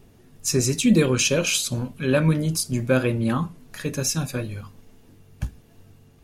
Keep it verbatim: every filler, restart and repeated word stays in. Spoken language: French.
Ses études et recherches sont l'ammonite du Barrémien, Crétacé inférieur.